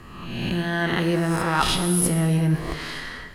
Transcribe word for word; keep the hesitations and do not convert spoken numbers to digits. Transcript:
And I gave him some options, you know, you can